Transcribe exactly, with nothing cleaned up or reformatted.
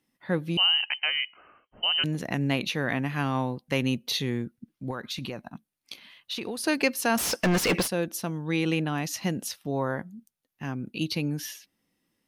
her views and nature and how they need to work together. She also gives us in this episode some really nice hints for um, eating's